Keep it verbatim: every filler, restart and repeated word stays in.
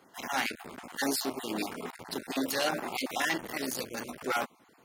time, Pennsylvania, to Peter and Aunt Elizabeth Grubb